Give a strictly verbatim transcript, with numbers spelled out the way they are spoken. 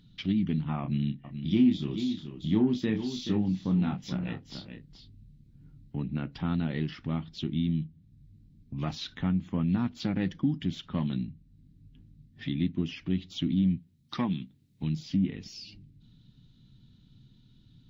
geschrieben haben, Jesus, Josefs Sohn von Nazareth. Und Nathanael sprach zu ihm, was kann von Nazareth Gutes kommen? Philippus spricht zu ihm, komm und sieh es.